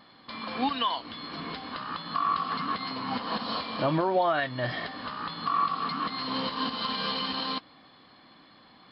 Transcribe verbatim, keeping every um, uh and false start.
Uno. Number one.